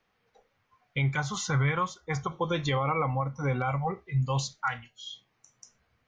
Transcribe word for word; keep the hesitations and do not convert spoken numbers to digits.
En casos severos esto puede llevar a la muerte del árbol en dos años.